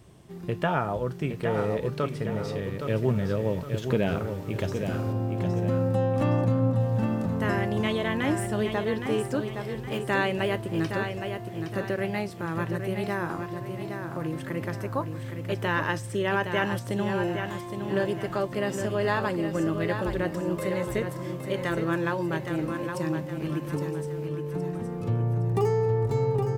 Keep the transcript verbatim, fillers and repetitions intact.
Eta hortik etortzen ez egunero euskara ikastera. Eta ni Naiara naiz, hogeita bi urte ditut, eta Hendaiatik nator. Eta etorri naiz Barnetigira hori euskara ikasteko, eta hasiera batean uste nuen lo egiteko aukera zegoela, baina bueno, gero konturatu nintzen ez, eta orduan lagun batean etxean gelditzen.